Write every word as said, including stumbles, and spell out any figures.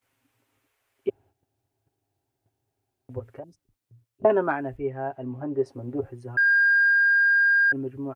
بودكاست. كان معنا فيها المهندس ممدوح الزهراء، المجموعة